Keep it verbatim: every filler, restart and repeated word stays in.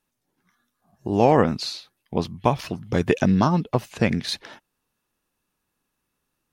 Lawrence was baffled by the amount of things